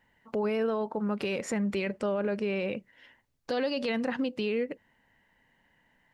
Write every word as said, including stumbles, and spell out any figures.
puedo como que sentir todo lo que, todo lo que quieren transmitir